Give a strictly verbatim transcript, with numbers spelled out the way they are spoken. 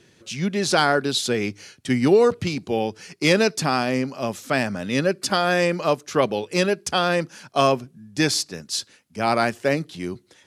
You desire to say to your people in a time of famine, in a time of trouble, in a time of distance. God, I thank you